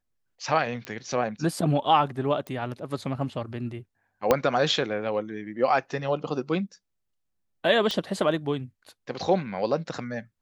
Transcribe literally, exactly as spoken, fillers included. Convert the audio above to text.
سبعة امتى؟ جبت سبعة امتى؟ لسه موقعك دلوقتي على ألف وتسعمية وخمسة وأربعين دي. هو انت معلش ال- هو اللي بيوقع التاني هو اللي بياخد البوينت؟ ايوه يا باشا، بتحسب عليك بوينت. انت بتخم والله، انت خمام.